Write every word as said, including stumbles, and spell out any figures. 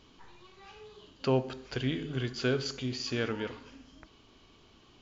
топ три грицевский сервер